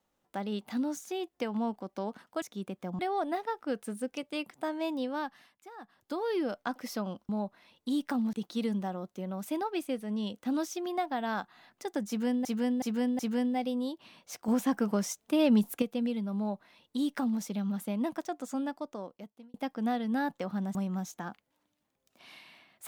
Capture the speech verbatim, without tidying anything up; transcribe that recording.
たり楽しいって思うことをこれ聞いてて、これを長く続けていくためにはじゃあどういうアクションもいいかもできるんだろうっていうのを背伸びせずに楽しみながらちょっと自分自分自分自分なりに試行錯誤して見つけてみるのもいいかもしれません。なんかちょっとそんなことをやってみたくなるなってお話思いました。